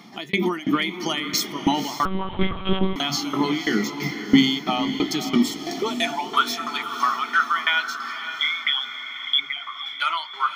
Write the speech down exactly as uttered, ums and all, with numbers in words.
I think we're in a great place for mobile hardware for the last several years. We uh, looked at some good enrollment, certainly for our undergrads.